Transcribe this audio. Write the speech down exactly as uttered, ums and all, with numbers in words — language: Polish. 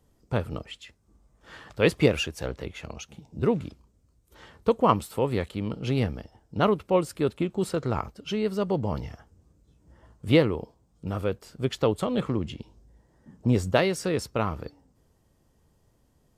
pewność. To jest pierwszy cel tej książki. Drugi to kłamstwo, w jakim żyjemy. Naród polski od kilkuset lat żyje w zabobonie. Wielu, nawet wykształconych ludzi, nie zdaje sobie sprawy,